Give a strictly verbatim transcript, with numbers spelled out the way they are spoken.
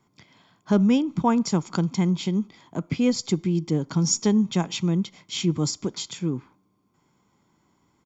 Her main point of contention appears to be the constant judgement she was put through.